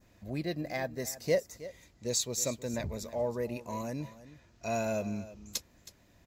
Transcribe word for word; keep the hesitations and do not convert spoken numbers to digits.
We didn't add this kit. This was something that was already on um,